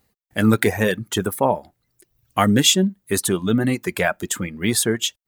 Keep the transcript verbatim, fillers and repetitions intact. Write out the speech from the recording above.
and look ahead to the fall. Our mission is to eliminate the gap between research